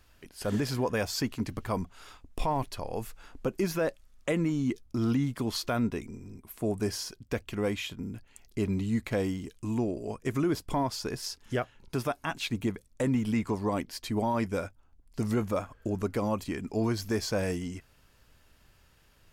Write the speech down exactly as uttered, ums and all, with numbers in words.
And this is what they are seeking to become part of. But is there any legal standing for this declaration in U K law? If Lewis passed this, yep. does that actually give any legal rights to either the River or the Guardian, or is this a